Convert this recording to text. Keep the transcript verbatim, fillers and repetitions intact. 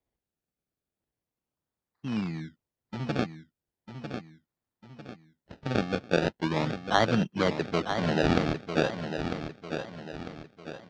I haven't yet the book. I haven't yet the book.